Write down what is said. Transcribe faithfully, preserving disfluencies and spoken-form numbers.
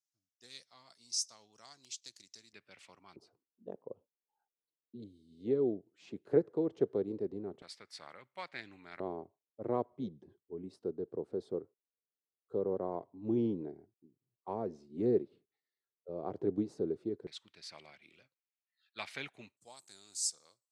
de a instaura niște criterii de performanță. De acord. Eu și cred că orice părinte din această țară poate enumera rapid o listă de profesori cărora mâine, azi, ieri, ar trebui să le fie crescute salariile. La fel cum poate însă